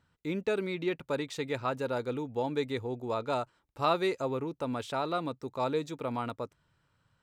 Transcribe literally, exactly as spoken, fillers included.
intermediate ಪರೀಕ್ಷೆಗೆ ಹಾಜರಾಗಲು ಬಾಂಬೆಗೆ ಹೋಗುವಾಗ ಭಾವೆ ಅವರು ತಮ್ಮ ಶಾಲಾ ಮತ್ತು ಕಾಲೇಜು ಪ್ರಮಾಣಪತ್ರವನ್ನು